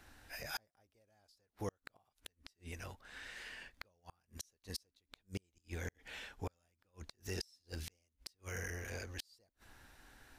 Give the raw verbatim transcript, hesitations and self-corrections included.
I, I get asked at work often to, you know, go on such and such a committee, or will I go to this event or a reception